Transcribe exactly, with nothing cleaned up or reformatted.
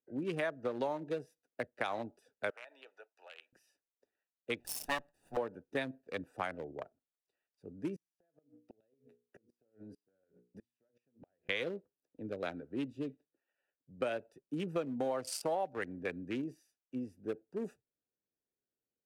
We have the longest account of any of the plagues, except for the tenth and final one. So this seventh plague concerns uh, destruction by hail in the land of Egypt, but even more sobering than this is the proof